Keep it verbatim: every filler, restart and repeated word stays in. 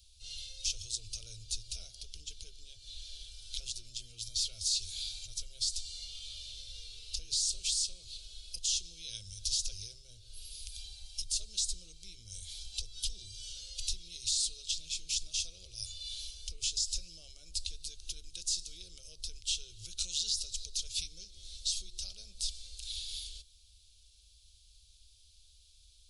przechodzą talenty. Tak, to będzie pewnie, każdy będzie miał z nas rację. Natomiast to jest coś, co otrzymujemy, dostajemy i co my z tym robimy, to tu, w tym miejscu zaczyna się już nasza rola. To już jest ten moment, kiedy, w którym decydujemy o tym, czy wykorzystać potrafimy swój talent,